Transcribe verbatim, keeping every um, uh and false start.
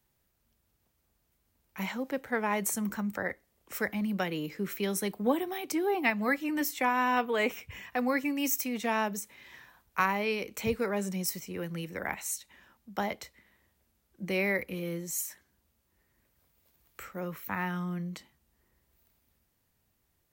I hope it provides some comfort for anybody who feels like, what am I doing? I'm working this job. Like, I'm working these two jobs. I take what resonates with you and leave the rest. But there is profound